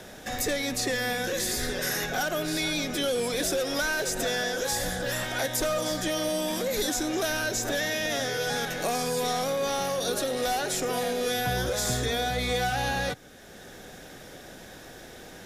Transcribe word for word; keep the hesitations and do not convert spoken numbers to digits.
Take a chance, I don't need you, it's a last dance. I told you, it's a last dance. Oh, oh, oh, it's a last romance. Yeah, yeah.